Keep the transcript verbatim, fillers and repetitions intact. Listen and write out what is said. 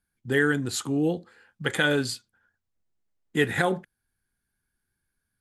there in the school, because it helped